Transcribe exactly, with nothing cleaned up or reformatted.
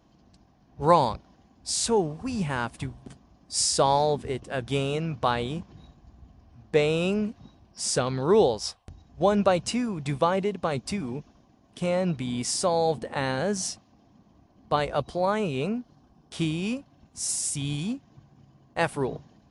Wrong. So we have to solve it again by obeying some rules. one by two divided by two can be solved as by applying key C F rule.